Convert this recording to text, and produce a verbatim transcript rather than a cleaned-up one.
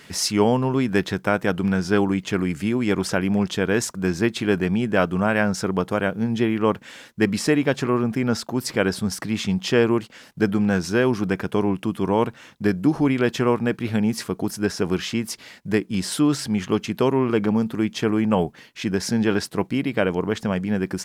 Sionului, de cetatea Dumnezeului celui viu, Ierusalimul ceresc, de zecile de mii, de adunarea în sărbătoarea îngerilor, de biserica celor întâi născuți care sunt scriși în ceruri, de Dumnezeu, judecătorul tuturor, de duhurile celor neprihăniți făcuți de săvârșiți, de Isus, mijlocitorul legământului celui nou și de sângele stropirii care vorbește mai bine decât